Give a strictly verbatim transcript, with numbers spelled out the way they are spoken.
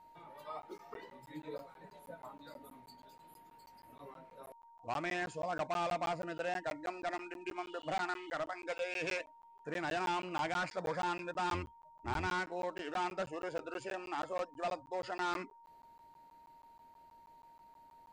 वामे सोलकपालपासमितरे खड्गं करं डिंडिमं बिभ्राणं करपङ्कजैः त्रिनयनां नागाष्टभूषान्वितां नानाकोटियुगान्तशूरसदृशीं नाशोज्ज्वलद्भूषणां